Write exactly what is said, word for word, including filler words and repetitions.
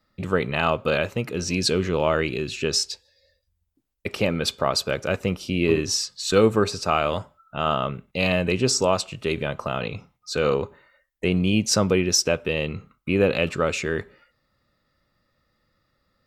right now, but I think Azeez Ojulari is just a can't miss prospect. I think he is so versatile, um, and they just lost Jadeveon Clowney, so they need somebody to step in, be that edge rusher.